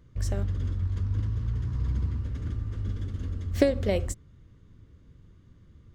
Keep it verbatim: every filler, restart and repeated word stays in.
So. Fullplex.